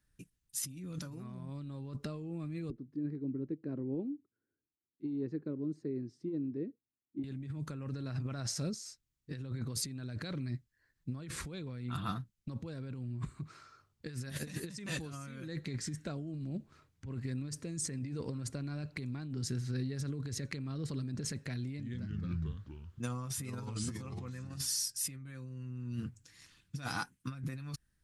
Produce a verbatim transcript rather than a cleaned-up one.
Sí, bota humo. No, no bota humo, amigo. Tú tienes que comprarte carbón y ese carbón se enciende y el mismo calor de las brasas es lo que cocina la carne. No hay fuego ahí. Ajá. No puede haber humo. Es, es- es imposible que exista humo porque no está encendido o no está nada quemándose. O sea, ya es algo que se ha quemado, solamente se calienta. No, sí, No, nosotros, sí, nosotros no, sí. ponemos siempre un... O sea, mantenemos